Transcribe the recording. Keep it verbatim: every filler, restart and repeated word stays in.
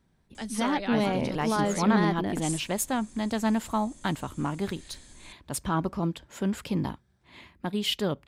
That way der den gleichen Vornamen hat wie seine Schwester, nennt er seine Frau einfach Marguerite. Das Paar bekommt fünf Kinder. Marie stirbt